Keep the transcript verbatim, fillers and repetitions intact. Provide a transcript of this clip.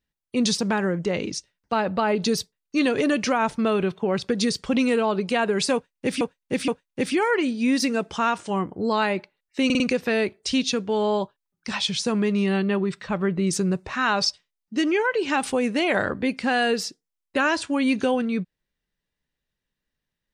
in just a matter of days by, by just, you know, in a draft mode, of course, but just putting it all together. So if you, if you, if you're already using a platform like Thinkific, Teachable, gosh, there's so many, and I know we've covered these in the past, then you're already halfway there, because that's where you go and you